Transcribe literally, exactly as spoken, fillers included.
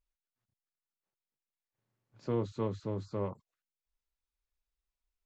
そうそうそうそう。